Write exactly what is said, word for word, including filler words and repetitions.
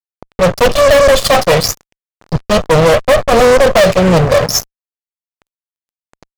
were taking down the shutters, and people were opening the bedroom windows.